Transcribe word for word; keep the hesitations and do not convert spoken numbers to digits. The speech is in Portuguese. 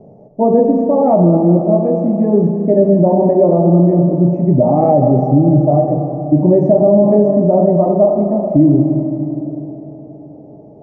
Pô, deixa eu te falar, mano, eu tava esses dias querendo dar uma melhorada na minha produtividade, assim, saca? E comecei a dar uma pesquisada em vários aplicativos.